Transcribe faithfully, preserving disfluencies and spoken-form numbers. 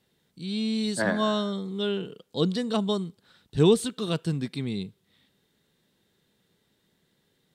이 네. 상황을 언젠가 한번 배웠을 것 같은 느낌이